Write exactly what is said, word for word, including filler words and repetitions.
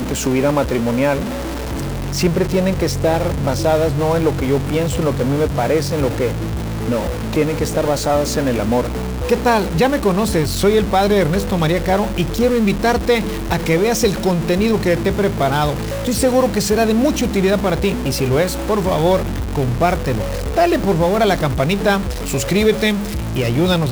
de su vida matrimonial siempre tienen que estar basadas no en lo que yo pienso, en lo que a mí me parece, en lo que... No, tienen que estar basadas en el amor. ¿Qué tal? Ya me conoces, soy el padre Ernesto María Caro y quiero invitarte a que veas el contenido que te he preparado. Estoy seguro que será de mucha utilidad para ti y si lo es, por favor, compártelo. Dale por favor a la campanita, suscríbete y ayúdanos.